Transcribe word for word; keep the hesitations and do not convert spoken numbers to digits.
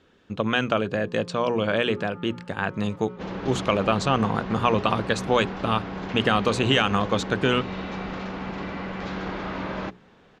On mentaliteetti, että se on ollut jo elitellä pitkään, että niin kuin uskalletaan sanoa, että me halutaan oikeasti voittaa, mikä on tosi hienoa, koska kyllä